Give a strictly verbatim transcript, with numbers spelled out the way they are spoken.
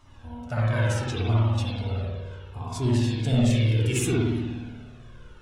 大概十九万五千多人啊，是行政区的第四名。